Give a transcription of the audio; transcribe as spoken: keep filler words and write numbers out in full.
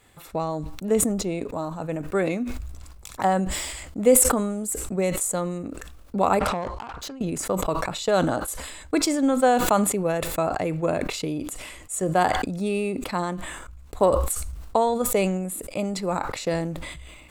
while listen to while having a brew. Um, this comes with some what I call actually useful podcast show notes, which is another fancy word for a worksheet, so that you can put all the things into action